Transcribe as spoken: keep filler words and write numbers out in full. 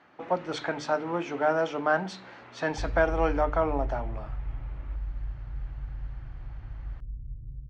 No pot descansar dues jugades o mans sense perdre el lloc en la taula.